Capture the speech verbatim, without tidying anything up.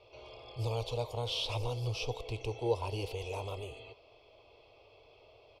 নড়াচড়া করার সামান্য শক্তিটুকু হারিয়ে ফেললাম আমি।